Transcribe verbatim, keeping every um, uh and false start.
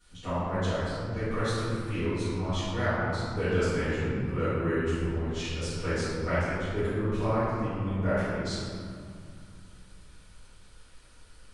Storm projects, they press through fields and marshy ground. Their destination, Blur Ridge, from which, as a place of advantage, they could reply to the Union batteries.